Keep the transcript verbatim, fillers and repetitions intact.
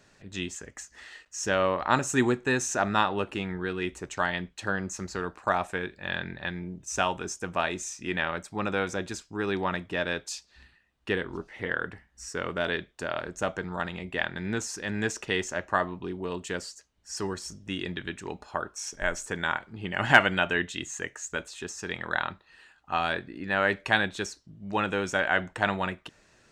G six. So honestly, with this, I'm not looking really to try and turn some sort of profit and and sell this device. You know, it's one of those, I just really want to get it get it repaired so that it uh, it's up and running again. In this in this case, I probably will just source the individual parts as to not, you know, have another G six that's just sitting around. Uh, you know, I kind of just one of those, I, I kind of want to